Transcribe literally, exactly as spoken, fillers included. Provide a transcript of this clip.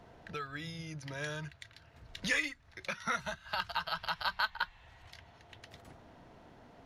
The reeds, man. Yeet!